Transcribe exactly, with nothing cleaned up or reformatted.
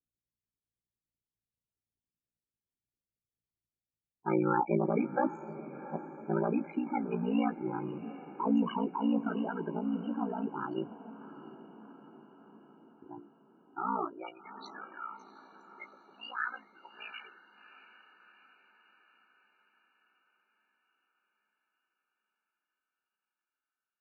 أيوه، الغريب بس الغريب فيها إن هي يعني أي ح أي طريقة بتغني بيها لايقة عليها. يعني آه، يعني ده مش هي عملت الأغنية حلوة.